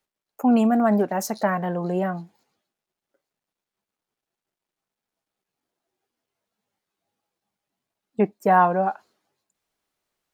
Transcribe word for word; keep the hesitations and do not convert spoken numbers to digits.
พรุ่งนี้มันวันหยุดราชการอะรู้หรือยัง? หยุดยาวด้วย